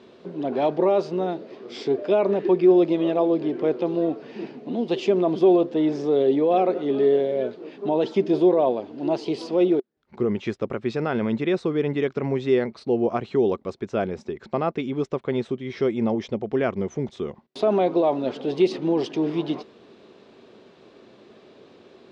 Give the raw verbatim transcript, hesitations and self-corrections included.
Многообразно, шикарно по геологии и минералогии, поэтому ну, зачем нам золото из ЮАР или малахит из Урала? У нас есть свое. Кроме чисто профессионального интереса, уверен директор музея, к слову, археолог по специальности, экспонаты и выставка несут еще и научно-популярную функцию. Самое главное, что здесь можете увидеть